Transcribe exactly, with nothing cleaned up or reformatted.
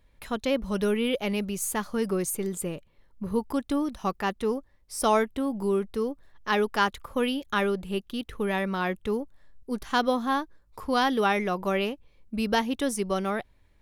মুখ্যতে ভদৰীৰ এনে বিশ্বাস হৈ গৈছিল যে ভুকুটো, ঢকাটো, চৰটো, গুড়টো আৰু কাঠখৰি আৰু ঢেঁকীথোৰাৰ মাৰটো উঠা বহা, খোৱা লোৱাৰ লগৰে বিবাহিত জীৱনৰ